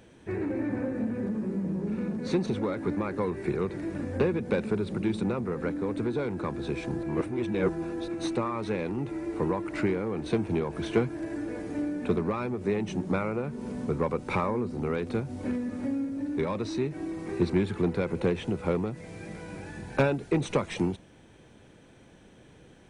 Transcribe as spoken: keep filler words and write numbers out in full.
Since his work with Mike Oldfield, David Bedford has produced a number of records of his own compositions, from Star's End for rock trio and symphony orchestra, to The Rime of the Ancient Mariner with Robert Powell as the narrator, The Odyssey, his musical interpretation of Homer, and Instructions